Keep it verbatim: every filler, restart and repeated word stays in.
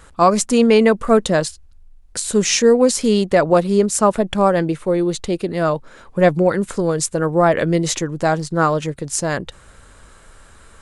Augustine made no protest, so sure was he that what he himself had taught him before he was taken ill would have more influence than a rite administered without his knowledge or consent.